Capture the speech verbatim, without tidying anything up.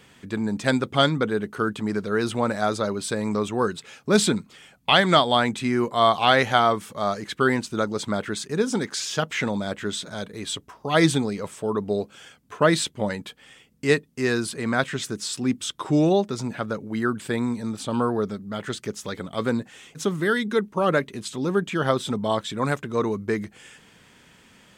I didn't intend the pun, but it occurred to me that there is one as I was saying those words. Listen, I am not lying to you. Uh, I have uh, experienced the Douglas mattress. It is an exceptional mattress at a surprisingly affordable price point. It is a mattress that sleeps cool, doesn't have that weird thing in the summer where the mattress gets like an oven. It's a very good product. It's delivered to your house in a box. You don't have to go to a big